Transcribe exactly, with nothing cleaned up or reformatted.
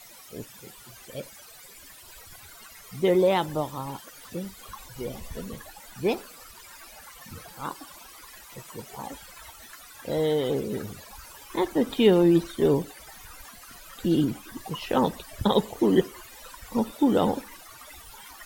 de l'herbe rase, verte, verte, rase, euh, un petit ruisseau qui chante en coulant, en coulant,